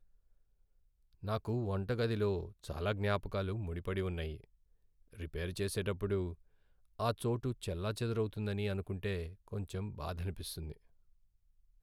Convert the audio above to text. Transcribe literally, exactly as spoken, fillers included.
నాకు వంటగదిలో చాలా జ్ఞాపకాలు ముడిపడి ఉన్నాయి, రిపేర్ చేసేటప్పుడు ఆ చోటు చెల్లాచెదరవుతుందని అనుకుంటే కొంచెం బాధనిపిస్తుంది.